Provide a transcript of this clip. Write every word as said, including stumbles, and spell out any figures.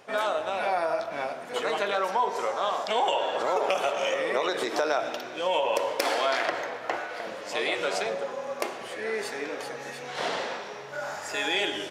Nada, nada. nada. Te va a instalar un monstruo, ¿no? No. No, no que te instala. No. Bueno. Cediendo el centro. Sí, cediendo el centro. Cedel.